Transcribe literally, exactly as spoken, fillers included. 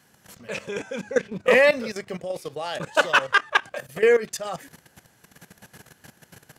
no and he's a compulsive liar, so very tough.